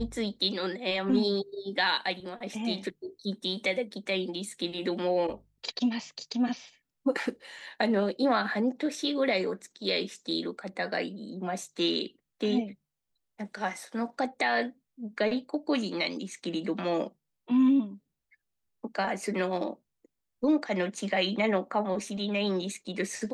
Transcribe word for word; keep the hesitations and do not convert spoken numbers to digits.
についての悩はい。みがありまして、ええ、ちょっと聞いていただきたいんですけれども、聞きます、聞きます。あの、今、半年ぐらいお付き合いしている方がいまして、で、はい。なんか、その方、外国人なんですけれども、うん。なんか、その、文化の違いなのかもしれないんですけど、す